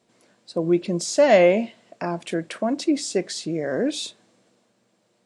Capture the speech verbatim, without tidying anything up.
So we can say after twenty-six years,